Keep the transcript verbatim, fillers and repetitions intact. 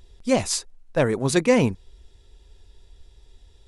Yes, there it was again.